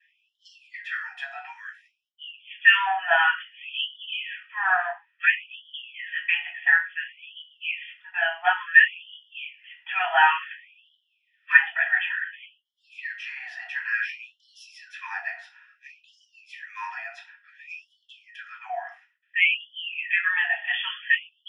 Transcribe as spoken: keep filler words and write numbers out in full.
You turn to the north. Still not see you. I see you. The basic services see you. The level of see you. To allow for widespread returns. U K is international. Season's findings. Through Alliance. To the north. Thank you from an official